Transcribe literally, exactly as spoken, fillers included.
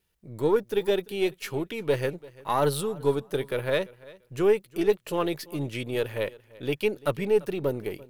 गोवित्रिकर की एक छोटी बहन आरज़ू गोवित्रिकर है, जो एक इलेक्ट्रॉनिक्स इंजीनियर है लेकिन अभिनेत्री बन गई।